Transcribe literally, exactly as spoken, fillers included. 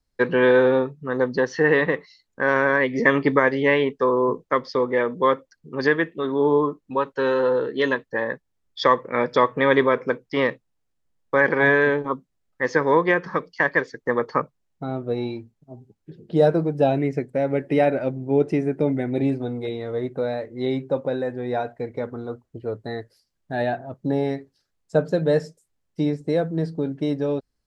फिर अ, मतलब जैसे एग्जाम की बारी आई तो तब सो गया। बहुत मुझे भी वो बहुत अ, ये लगता है, शौक अ, चौंकने वाली बात लगती है। पर हाँ अ, अब ऐसे हो गया तो अब क्या कर सकते हैं बताओ। हाँ भाई, अब किया तो कुछ जा नहीं सकता है, बट यार अब वो चीजें तो मेमोरीज बन गई हैं, वही तो है, यही तो पल है जो याद करके अपन लोग खुश होते हैं। हाँ यार, अपने सबसे बेस्ट चीज थी अपने स्कूल की जो